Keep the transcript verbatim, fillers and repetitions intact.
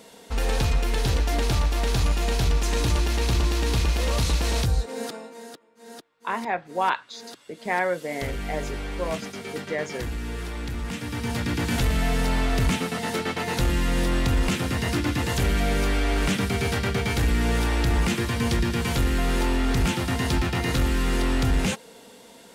I have watched the caravan as it crossed the desert.